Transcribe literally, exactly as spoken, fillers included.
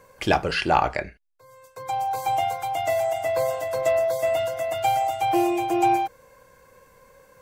Klappe schlagen.